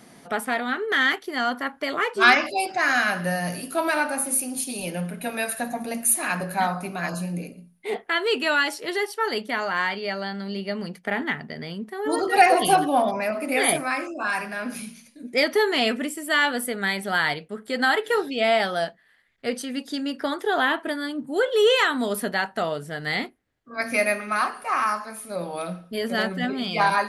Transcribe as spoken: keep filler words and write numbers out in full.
Passaram a máquina, ela tá peladinha. Ai, coitada. E como ela tá se sentindo? Porque o meu fica complexado com a autoimagem dele. Amiga, eu acho, eu já te falei que a Lari, ela não liga muito pra nada, né? Então ela Tudo tá pra ela tá bem. bom, né? Eu queria ser É, mais Lari na vida. eu também, eu precisava ser mais Lari, porque na hora que eu vi ela, eu tive que me controlar pra não engolir a moça da tosa, né? Tava querendo matar a pessoa, querendo Exatamente. brigar